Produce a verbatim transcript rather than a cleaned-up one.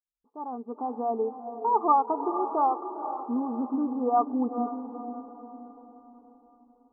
Ресторан заказали. Ага, как бы не так. Нужных людей окучить.